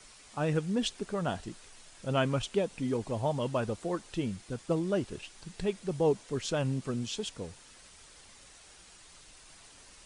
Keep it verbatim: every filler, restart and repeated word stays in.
I have missed the Carnatic, and I must get to Yokohama by the fourteenth at the latest to take the boat for San Francisco.